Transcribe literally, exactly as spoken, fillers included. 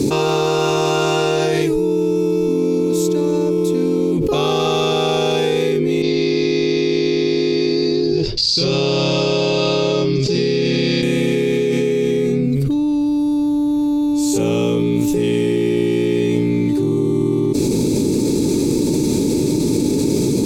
I who stopped to buy me something cool, something